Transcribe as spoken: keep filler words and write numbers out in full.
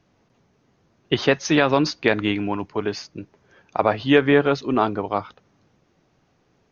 Ich hetze ja sonst gern gegen Monopolisten, aber hier wäre es unangebracht.